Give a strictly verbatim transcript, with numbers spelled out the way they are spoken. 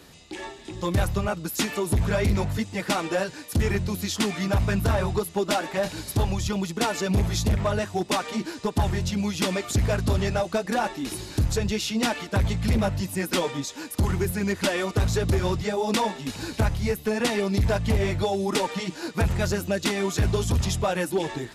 To miasto nad Bystrzycą, z Ukrainą kwitnie handel. Spirytus i szlugi napędzają gospodarkę. Wspomóż ziomuś branżę, mówisz nie palę chłopaki. To powie ci mój ziomek, przy kartonie nauka gratis. Wszędzie siniaki, taki klimat nic nie zrobisz. Skurwysyny chleją tak, żeby odjęło nogi. Taki jest ten rejon i takie jego uroki. Wędkarze z nadzieją, że dorzucisz parę złotych.